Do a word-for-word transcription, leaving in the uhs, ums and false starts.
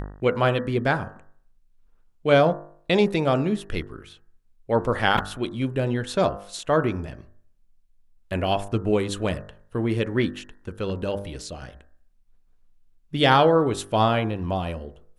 What might it be about? Well, anything on newspapers, or perhaps what you've done yourself, starting them. And off the boys went, for we had reached the Philadelphia side. The hour was fine and mild,